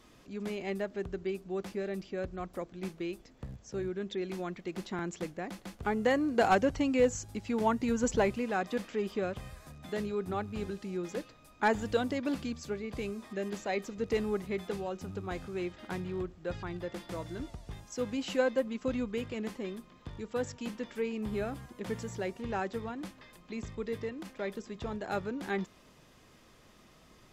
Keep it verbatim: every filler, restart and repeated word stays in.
You may end up with the bake both here and here not properly baked, so you don't really want to take a chance like that. And then the other thing is, if you want to use a slightly larger tray here, then you would not be able to use it. As the turntable keeps rotating, then the sides of the tin would hit the walls of the microwave and you would uh, find that a problem. So be sure that before you bake anything, you first keep the tray in here. If it's a slightly larger one, please put it in, try to switch on the oven and